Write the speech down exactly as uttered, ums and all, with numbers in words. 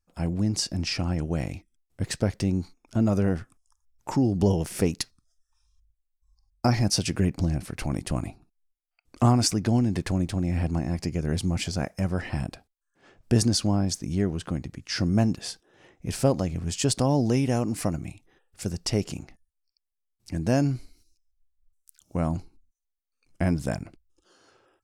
I wince and shy away, expecting another cruel blow of fate. I had such a great plan for twenty twenty. Honestly, going into twenty twenty, I had my act together as much as I ever had. Business-wise, the year was going to be tremendous. It felt like it was just all laid out in front of me for the taking. And then, well, and then.